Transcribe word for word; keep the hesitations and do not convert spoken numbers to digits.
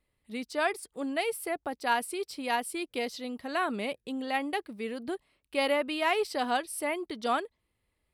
Richards उन्नैस सए पचासी छियासी के शृंखलामे इंग्लैंडक विरुद्ध कैरेबियाई शहर सेंट जॉन,